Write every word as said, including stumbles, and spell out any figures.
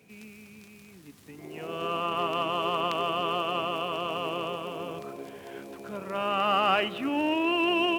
В краю